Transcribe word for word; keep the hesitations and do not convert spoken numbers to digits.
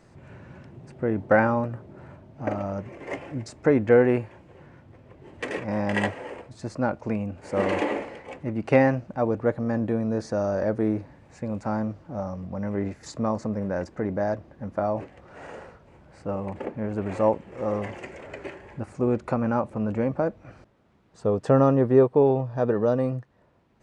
It's pretty brown. Uh, it's pretty dirty, and it's just not clean. So if you can, I would recommend doing this uh, every single time um, whenever you smell something that's pretty bad and foul. So here's the result of the fluid coming out from the drain pipe. So turn on your vehicle, have it running,